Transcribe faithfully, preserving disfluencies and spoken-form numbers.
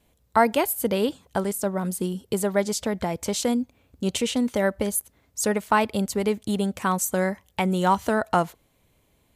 Our guest today, Alyssa Rumsey, is a registered dietitian, nutrition therapist, certified intuitive eating counselor, and the author of